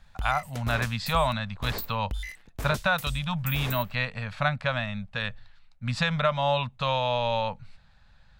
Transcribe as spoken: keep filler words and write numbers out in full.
a una revisione di questo Trattato di Dublino che eh, francamente mi sembra molto